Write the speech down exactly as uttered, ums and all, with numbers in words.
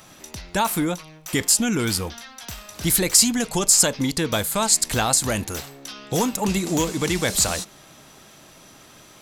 Dafür gibt's eine Lösung. Die flexible Kurzzeitmiete bei First Class Rental. Rund um die Uhr über die Website.